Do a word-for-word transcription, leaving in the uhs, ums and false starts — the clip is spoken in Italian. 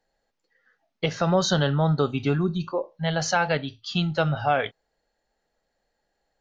È famoso nel mondo videoludico nella saga di Kingdom Hearts.